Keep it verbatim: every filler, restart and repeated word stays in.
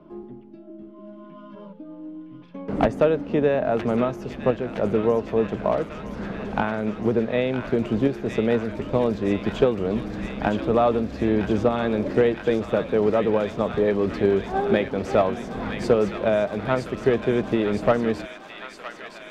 I started KIDE as my master's project at the Royal College of Art, and with an aim to introduce this amazing technology to children and to allow them to design and create things that they would otherwise not be able to make themselves. So uh, enhance the creativity in primary school.